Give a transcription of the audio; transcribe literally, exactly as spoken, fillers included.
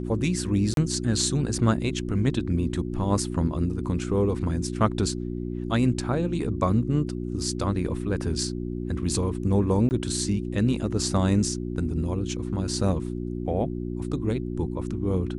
For these reasons, as soon as my age permitted me to pass from under the control of my instructors, I entirely abandoned the study of letters and resolved no longer to seek any other science than the knowledge of myself or of the great book of the world.